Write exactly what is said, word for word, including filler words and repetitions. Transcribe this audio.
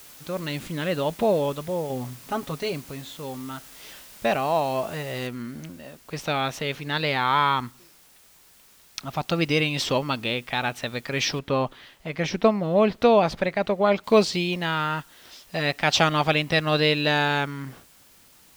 torna in finale dopo, dopo tanto tempo, insomma. Però ehm, questa serie finale ha, ha fatto vedere, insomma, che Karatsev è cresciuto, è cresciuto molto, ha sprecato qualcosina. eh, Khachanov all'interno del,